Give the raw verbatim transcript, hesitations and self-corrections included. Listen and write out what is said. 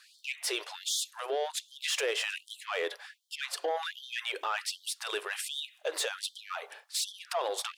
Team Plus. Rewards, registration required. Join only when new items delivery fee and terms apply. See mcdonalds dot